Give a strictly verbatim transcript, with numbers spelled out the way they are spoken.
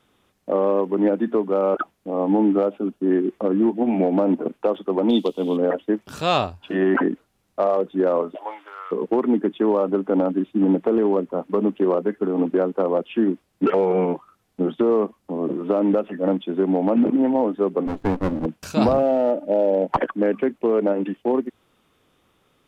बुनियादी तौर मुंगा से यूं मोमेंट तासु तो बनी पता बोले आसिफ हाँ कि आज या और निकचे वादल तना दिसी में तले हुआ था बनु के वादे करे उन्होंने ब्याल था वाची जो जानदा से गरम चीज़ें मोमेंट नहीं है माँ उसे बनु माँ मैट्रिक पर नाइन्टी फोर